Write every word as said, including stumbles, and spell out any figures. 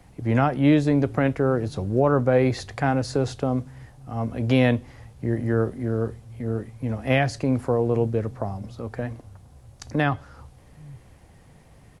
If you're not using the printer, it's a water-based kind of system. Um, again, you're, you're, you're, you're you know, asking for a little bit of problems, okay? Now,